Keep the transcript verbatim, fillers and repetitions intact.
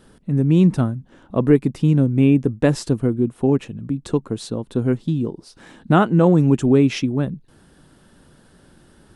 In the meantime, Abricotina made the best of her good fortune and betook herself to her heels, not knowing which way she went.